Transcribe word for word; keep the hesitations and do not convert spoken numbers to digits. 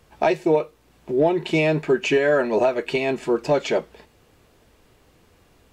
I thought one can per chair and we'll have a can for touch-up.